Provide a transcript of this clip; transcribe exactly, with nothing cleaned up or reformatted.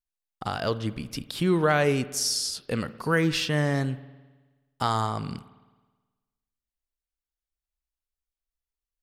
uh, L G B T Q rights, immigration, um,